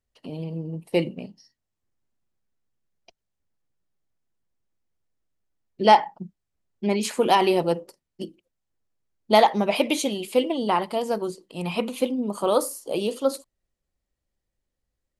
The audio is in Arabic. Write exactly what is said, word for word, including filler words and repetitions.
الفيلم يعني. لا، ماليش خلق عليها بجد. لا لا، ما بحبش الفيلم اللي على كذا جزء، يعني احب فيلم خلاص يخلص.